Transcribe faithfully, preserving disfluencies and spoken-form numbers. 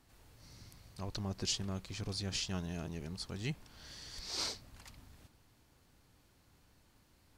automatycznie ma jakieś rozjaśnianie, ja nie wiem, co chodzi.